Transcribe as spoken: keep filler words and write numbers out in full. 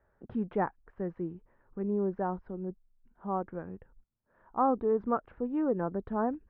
"Thank you, Jack," says he, when he was out on the hard road. "I'll do as much for you another time."